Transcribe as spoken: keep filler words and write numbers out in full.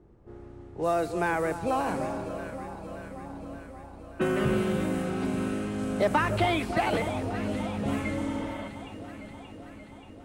was my reply. If I can't sell it,